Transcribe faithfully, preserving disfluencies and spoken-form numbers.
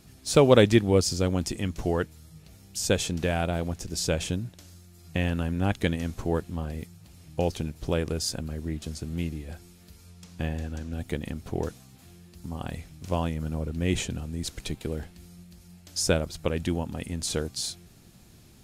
So what I did was is I went to import session data. I went to the session, and I'm not going to import my alternate playlists and my regions and media, and I'm not going to import my volume and automation on these particular setups, but I do want my inserts